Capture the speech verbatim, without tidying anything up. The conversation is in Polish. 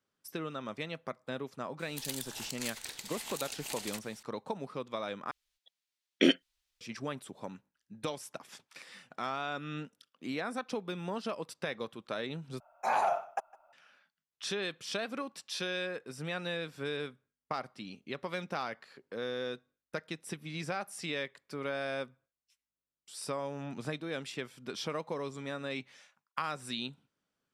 w stylu namawiania partnerów na ograniczenie zacieśnienia gospodarczych powiązań, skoro komuchy odwalają łańcuchom dostaw. Um, ja zacząłbym może od tego tutaj, czy przewrót, czy zmiany w partii. Ja powiem tak, y, takie cywilizacje, które są, znajdują się w szeroko rozumianej Azji,